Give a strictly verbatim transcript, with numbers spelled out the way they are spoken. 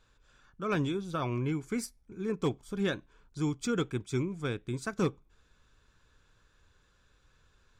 Đó là những dòng new feed liên tục xuất hiện dù chưa được kiểm chứng về tính xác thực.